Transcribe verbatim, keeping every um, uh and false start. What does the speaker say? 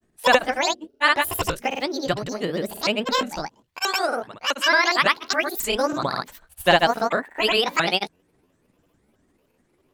Subscribe, subscribe, and you don't lose and cancel it. Oh, that's money back every single month. Settle for rate finance.